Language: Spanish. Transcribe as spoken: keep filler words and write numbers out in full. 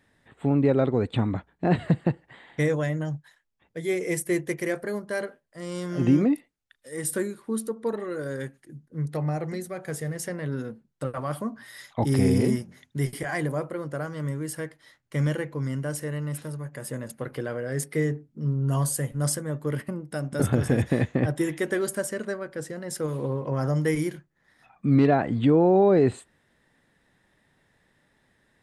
Fue un día largo de chamba. Qué bueno. Oye, este, te quería preguntar, em, Dime. estoy justo por eh, tomar mis vacaciones en el trabajo Ok. y dije, ay, le voy a preguntar a mi amigo Isaac qué me recomienda hacer en estas vacaciones, porque la verdad es que no sé, no se me ocurren tantas cosas. ¿A ti qué te gusta hacer de vacaciones o, o- o a dónde ir? Mira, yo,